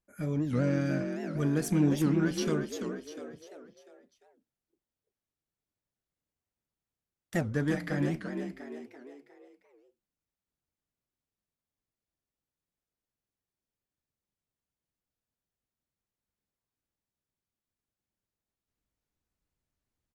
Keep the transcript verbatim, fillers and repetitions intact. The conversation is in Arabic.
وال و والّا اسمه جملة شرط. طب ده بيحكي عن إيه؟